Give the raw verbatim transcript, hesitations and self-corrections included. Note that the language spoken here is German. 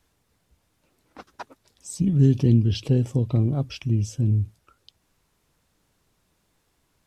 Sie will den Bestellvorgang abschließen.